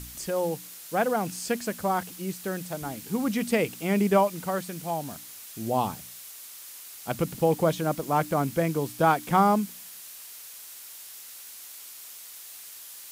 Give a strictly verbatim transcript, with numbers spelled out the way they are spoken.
till right around six o'clock Eastern tonight. Who would you take? Andy Dalton, Carson Palmer. Why? I put the poll question up at locked on bengals dot com.